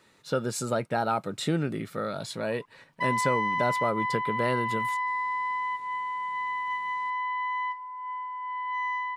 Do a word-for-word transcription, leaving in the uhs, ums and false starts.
So this is like that opportunity for us, right? And so that's why we took advantage of